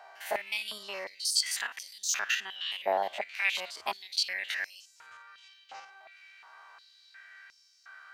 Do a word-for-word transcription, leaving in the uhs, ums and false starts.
for many years to stop the construction of hydroelectric projects in their territory.